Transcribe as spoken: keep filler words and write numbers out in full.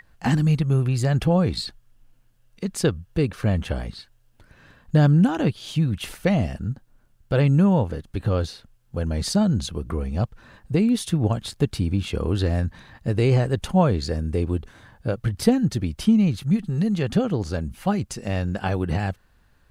animated movies and toys. It's a big franchise. Now, I'm not a huge fan, but I know of it because when my sons were growing up, they used to watch the T V shows and they had the toys and they would uh, pretend to be Teenage Mutant Ninja Turtles and fight, and I would have